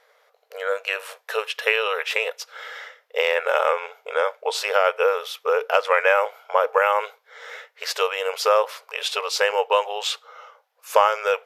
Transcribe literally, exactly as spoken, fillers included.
you know, give Coach Taylor a chance. And, um, you know, we'll see how it goes. But as of right now, Mike Brown, he's still being himself. They're still the same old Bungles. Find the